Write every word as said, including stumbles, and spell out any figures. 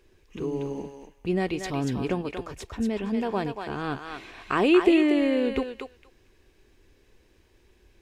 또 미나리 전 이런 것도 같이 판매를 한다고 하니까 아이들도